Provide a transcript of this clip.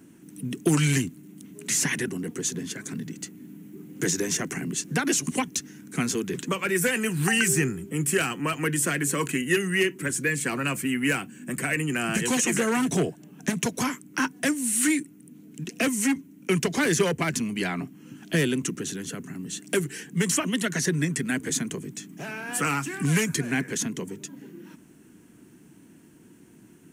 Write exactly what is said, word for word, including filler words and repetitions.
only decided on the presidential candidate, presidential primaries. That is what council did. But, but is there any reason in Tia my decided say okay, you presidential and after we are and kind of because of the rancor and Tokwa every every Tokwa is your party Mubiano. A linked to presidential primaries. Every, in fact, I said ninety-nine percent of it. Sir, ninety-nine percent of it.